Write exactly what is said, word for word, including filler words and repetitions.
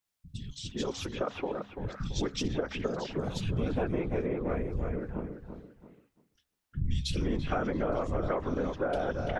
feel successful with these external threats, presenting any way. It means having a, a government that